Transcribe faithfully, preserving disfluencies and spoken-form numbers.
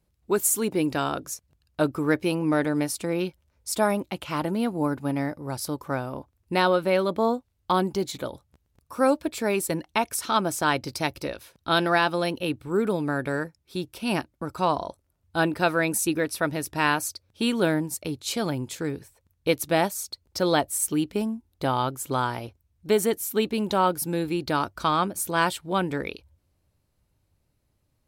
with Sleeping Dogs, a gripping murder mystery starring Academy Award winner Russell Crowe. Now available on digital. Crowe portrays an ex-homicide detective unraveling a brutal murder he can't recall. Uncovering secrets from his past, he learns a chilling truth. It's best to let sleeping dogs lie. Visit sleeping dogs movie dot com slash Wondery.